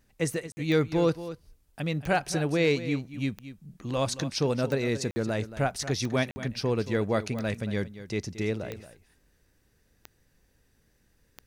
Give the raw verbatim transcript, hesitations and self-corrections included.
is that you're both, I mean, perhaps in a way you, you lost control in other areas of your life, perhaps because you weren't in control of your working life and your day-to-day life.